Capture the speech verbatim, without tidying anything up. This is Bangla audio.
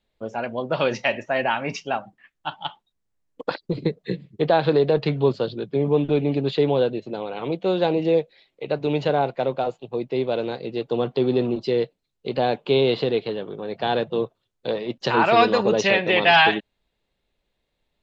ওই স্যারে বলতে হবে যে স্যার এটা আমি ছিলাম। এটা আসলে এটা ঠিক বলছো আসলে তুমি বন্ধু, ওইদিন কিন্তু সেই মজা দিয়েছিলে আমার। আমি তো জানি যে এটা তুমি ছাড়া আর কারো কাজ হইতেই পারে না, এই যে তোমার টেবিলের নিচে এটা কে এসে রেখে যাবে, মানে কার এত আহ, ইচ্ছা স্যারও হয়েছিল হয়তো নকল আইসা বুঝছেন যে তোমার এটা টেবিল।